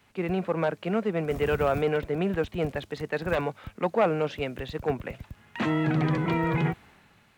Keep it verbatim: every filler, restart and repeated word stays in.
Quieren informar que no deben vender oro a menos de mil doscientas pesetas gramo, lo cual no siempre se cumple.